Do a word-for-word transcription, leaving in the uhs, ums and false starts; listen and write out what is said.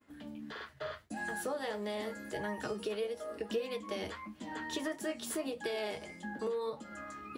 そうだよねってなんか受け入れ受け入れて、傷つきすぎてもう